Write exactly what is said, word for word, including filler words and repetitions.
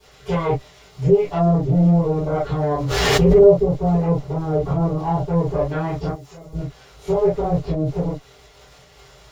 at Z O G U dot com. You can also find us by calling the office at nine two seven, four five two, six